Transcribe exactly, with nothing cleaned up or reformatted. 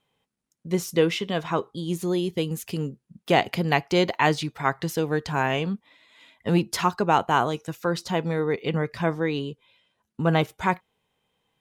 this notion of how easily things can get connected as you practice over time. And we talk about that, like the first time we were in recovery, when I've practiced